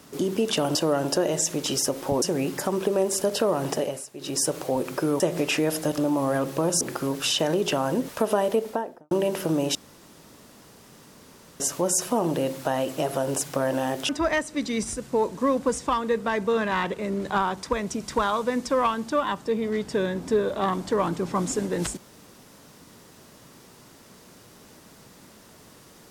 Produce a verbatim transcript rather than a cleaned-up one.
E P John Toronto S V G Support compliments the Toronto S V G Support Group. Secretary of the Memorial Bus Group, Shelley John, provided background information. This was founded by Evans Bernard. Toronto S V G Support Group was founded by Bernard in uh, twenty twelve in Toronto after he returned to um, Toronto from Saint Vincent.